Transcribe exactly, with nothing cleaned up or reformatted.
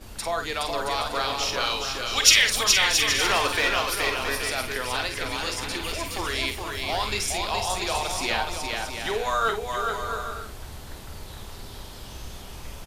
Target on the Rob Brown Show, which is from ninety noon on the fan on the fan of South Carolina. Can be listened to for free on the C on the Odyssey app. Your